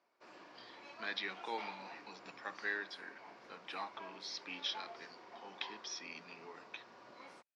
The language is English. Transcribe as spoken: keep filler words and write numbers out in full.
Magiacomo was the preparator of Jocko's speech shop in Poughkeepsie, New York.